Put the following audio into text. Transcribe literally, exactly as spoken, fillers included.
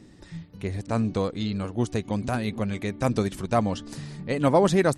que es tanto y nos gusta y con, y con el que tanto disfrutamos. Eh, nos vamos a ir hasta